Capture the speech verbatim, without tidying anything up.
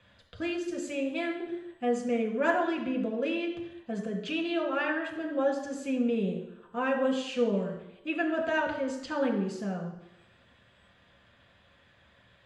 Pleased to see him, as may readily be believed, as the genial Irishman was to see me. I was sure, even without his telling me so.